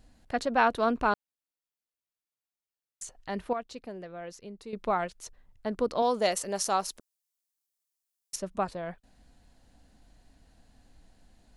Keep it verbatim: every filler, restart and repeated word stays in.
Cut about one pound and four chicken livers in two parts and put all this in a saucepan of butter.